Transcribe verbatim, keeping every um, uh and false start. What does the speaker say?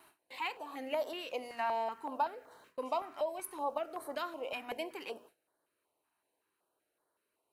حاجه هنلاقي الكومباوند كومباوند اوست هو برضو في ظهر مدينه الانتاج